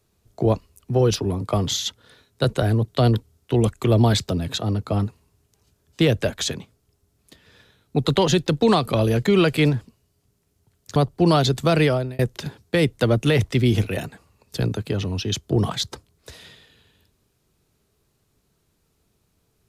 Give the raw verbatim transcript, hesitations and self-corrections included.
Kua voisulan kanssa. Tätä en ole tainnut tulla kyllä maistaneeksi ainakaan tietääkseni. Mutta to, sitten punakaalia kylläkin. Punaiset väriaineet peittävät lehtivihreän. Sen takia se on siis punaista.